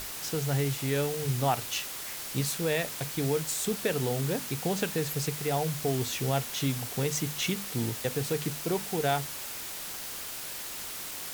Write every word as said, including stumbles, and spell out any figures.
na região norte. Isso é a keyword super longa e com certeza se você criar um post, um artigo com esse título, e a pessoa que procurar